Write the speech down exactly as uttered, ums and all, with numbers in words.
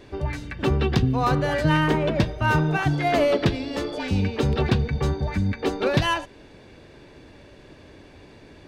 For the life of a deputy.